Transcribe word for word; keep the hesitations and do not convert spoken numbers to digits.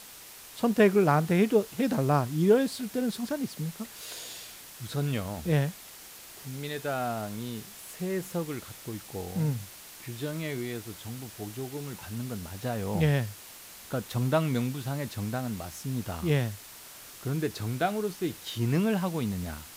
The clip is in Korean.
선택을 나한테 해도, 해달라. 이랬을 때는 승산이 있습니까? 우선요. 예. 국민의당이 세 석을 갖고 있고 음. 규정에 의해서 정부 보조금을 받는 건 맞아요. 예. 그러니까 정당 명부상의 정당은 맞습니다. 예. 그런데 정당으로서의 기능을 하고 있느냐.